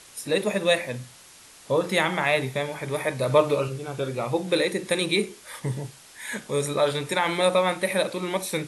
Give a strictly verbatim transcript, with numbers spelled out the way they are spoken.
بس لقيت واحد واحد، فقلت يا عم عادي فاهم، واحد واحد ده برضه الارجنتين هترجع. هوب لقيت التاني جه والارجنتين عماله طبعا تحرق طول الماتش.